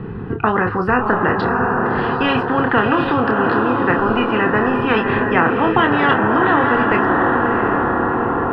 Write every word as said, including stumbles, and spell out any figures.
Au refuzat să plece. Ei spun că nu sunt mulțumiți de condițiile demisiei, iar compania nu le-a oferit explicații.